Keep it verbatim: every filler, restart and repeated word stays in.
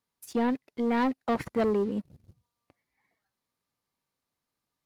Land of the Living.